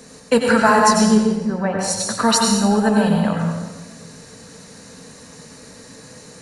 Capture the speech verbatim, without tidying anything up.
It provides vision to the west across the northern end of